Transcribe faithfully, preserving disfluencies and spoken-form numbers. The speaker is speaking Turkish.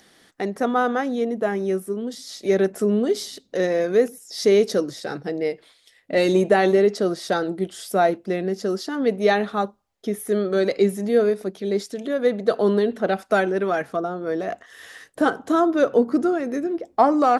Hani tamamen yeniden yazılmış, yaratılmış e, ve şeye çalışan hani e, liderlere çalışan, güç sahiplerine çalışan ve diğer halk kesim böyle eziliyor ve fakirleştiriliyor ve bir de onların taraftarları var falan böyle. Ta- tam böyle okudum ve dedim ki Allah